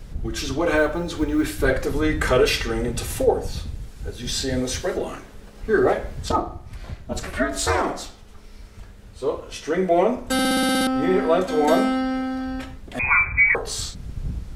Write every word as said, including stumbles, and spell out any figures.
which is what happens when you effectively cut a string into fourths, as you see in the spread line. Here, right? So, let's compare the sounds. So, string one, unit length one, and fourths.